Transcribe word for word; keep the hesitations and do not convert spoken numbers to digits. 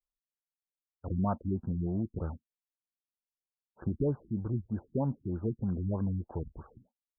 Аромат летнего утра, слепящие брызги солнца из окон главного корпуса.